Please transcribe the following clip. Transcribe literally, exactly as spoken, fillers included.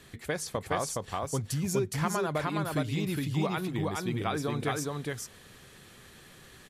Quest verpasst. Quest verpasst. Und diese, und diese kann man aber, kann man aber für jede Figur anwählen. Deswegen gerade so